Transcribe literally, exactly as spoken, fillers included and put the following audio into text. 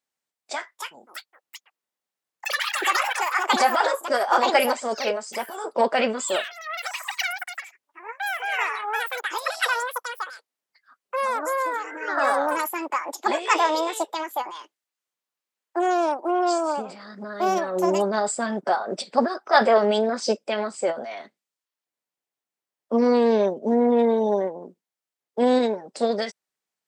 ジャパロック、あ、わかりますわかります。ジャパロックわかります。皆さんか、ジャパロックではみんな知ってますよね。うん、うん。知らないな、オーナーさんか。ジャパロックではみんな知ってますよね。うん、うん、うん、そうです。